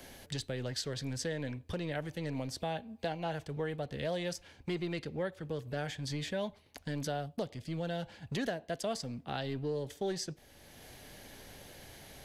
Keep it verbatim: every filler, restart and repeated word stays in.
just by like sourcing this in and putting everything in one spot, not have to worry about the alias, maybe make it work for both Bash and Z Shell. And uh, look, if you want to do that, that's awesome. I will fully support